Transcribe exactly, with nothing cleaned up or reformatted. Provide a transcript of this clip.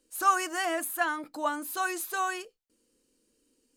Soy de San Juan, soy, soy.